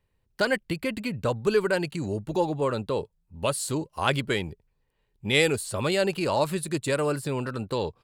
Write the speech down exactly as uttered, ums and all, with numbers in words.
తన టికెట్కి డబ్బులివ్వడానికి ఒప్పుకోకపోవడంతో బస్సు ఆగిపోయింది. నేను సమయానికి ఆఫీసుకు చేరవలసి ఉండటంతో